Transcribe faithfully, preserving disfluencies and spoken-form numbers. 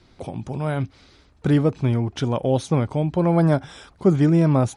komponuje. Privatno je učila osnove komponovanja kod Williama